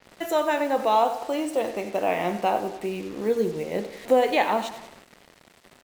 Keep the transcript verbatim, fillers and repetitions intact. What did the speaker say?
So I'm having a bath. Please don't think that I am. That would be really weird. But yeah, I'll